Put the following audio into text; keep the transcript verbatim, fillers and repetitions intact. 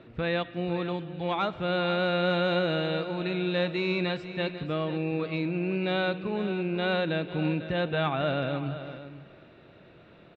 فيقول الضعفاء للذين استكبروا إنا كنا لكم تبعا